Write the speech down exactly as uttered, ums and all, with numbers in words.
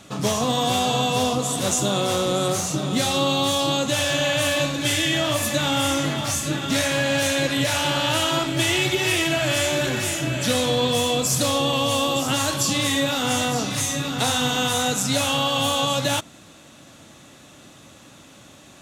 باز قسم یادت میافتم گریم میگیره جز تو هرچیم از یادم